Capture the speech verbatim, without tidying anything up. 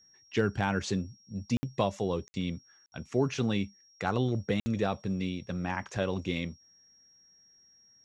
Jaret Patterson, deep Buffalo team, unfortunately got a little banged up in the, the M A C title game.